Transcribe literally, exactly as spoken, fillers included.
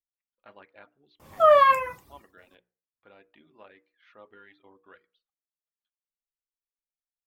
I like apples, pears, and pomegranate, but I do like strawberries or grapes.